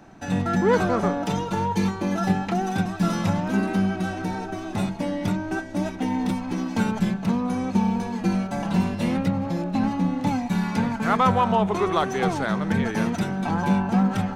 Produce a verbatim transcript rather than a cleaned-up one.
How about one more for good luck, dear Sam? Let me hear you.